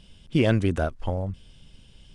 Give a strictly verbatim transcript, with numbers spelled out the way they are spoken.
He envied that poem.